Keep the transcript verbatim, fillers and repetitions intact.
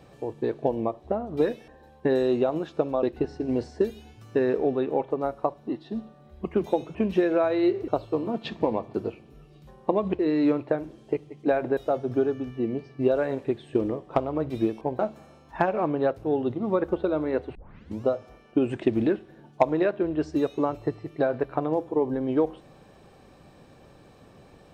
ortaya konmakta ve e, yanlış damarla kesilmesi e, olayı ortadan kalktığı için bu tür bütün cerrahi indikasyonlar çıkmamaktadır. Ama bir e, yöntem tekniklerde da görebildiğimiz yara enfeksiyonu, kanama gibi konuda her ameliyatta olduğu gibi varikosel ameliyatı da gözükebilir. Ameliyat öncesi yapılan tetkiklerde kanama problemi yoksa